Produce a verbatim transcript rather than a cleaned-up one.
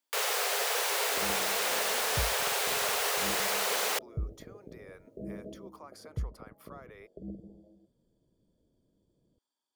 Blue tuned in at two o'clock Central Time Friday.